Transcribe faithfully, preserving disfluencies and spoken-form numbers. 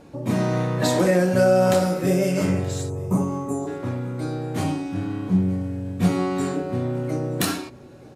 That's where love is.